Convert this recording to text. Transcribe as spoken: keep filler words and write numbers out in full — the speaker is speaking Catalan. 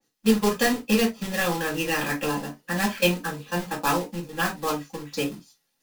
L'important era tindre una vida arreglada, anar fent amb santa pau i donar bons consells.